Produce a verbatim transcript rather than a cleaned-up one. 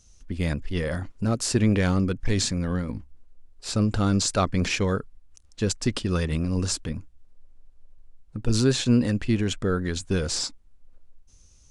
began Pierre, not sitting down but pacing the room, sometimes stopping short, gesticulating and lisping. The position in Petersburg is this.